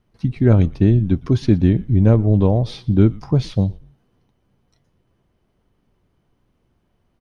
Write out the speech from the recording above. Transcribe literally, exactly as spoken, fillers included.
Particularité de posséder une abondance de poissons.